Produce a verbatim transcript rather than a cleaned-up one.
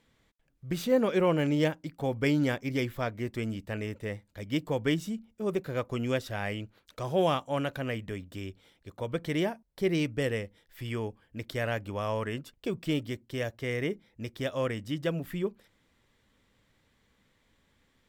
Mbica ĩno ĩronania ikombe inya iria ibangĩtwo inyitanĩte. Kaingĩ ikombe ici ihũthĩkaga kũnyua cai, kahũa ona kana indo ingĩ. Gĩkombe kĩrĩa kĩrĩ mbere biũ nĩ kĩa rangi wa orange, kĩu kĩngĩ kĩa kerĩ nĩ kĩa orange njamu biũ.